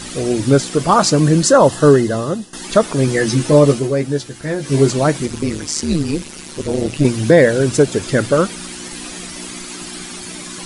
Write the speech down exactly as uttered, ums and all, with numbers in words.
Old Mister Possum himself hurried on, chuckling as he thought of the way Mister Panther was likely to be received with old King Bear in such a temper.